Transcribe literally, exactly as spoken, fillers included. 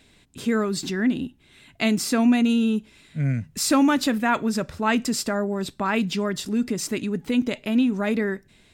hero's journey. And so many, mm. so much of that was applied to Star Wars by George Lucas that you would think that any writer